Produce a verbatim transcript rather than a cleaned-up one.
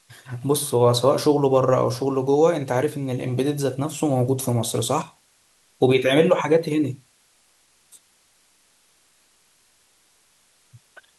بص، هو سواء شغله بره او شغله جوه، انت عارف ان الامبيدد ذات نفسه موجود في مصر، صح؟ وبيتعمل له حاجات هنا.